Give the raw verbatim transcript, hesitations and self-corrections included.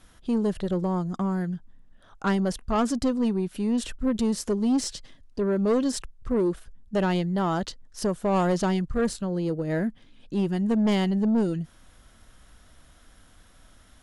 He lifted a long arm. I must positively refuse to produce the least, the remotest proof that I am not, so far as I am personally aware, even the man in the moon.